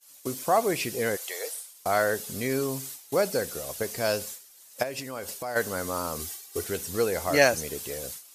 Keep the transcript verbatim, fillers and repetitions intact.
we probably should introduce our new weather girl because, as you know, I fired my mom, which was really hard yes. for me to do.